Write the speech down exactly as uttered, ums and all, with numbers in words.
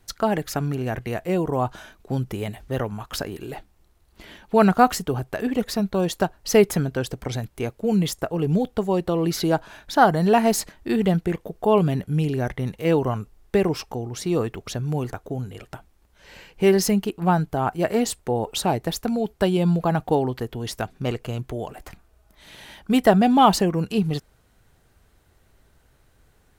kahdeksan miljardia euroa kuntien veronmaksajille. Vuonna kaksituhattayhdeksäntoista seitsemäntoista prosenttia kunnista oli muuttovoitollisia, saaden lähes yksi pilkku kolme miljardin euron peruskoulusijoituksen muilta kunnilta. Helsinki, Vantaa ja Espoo sai tästä muuttajien mukana koulutetuista melkein puolet. Mitä me maaseudun ihmiset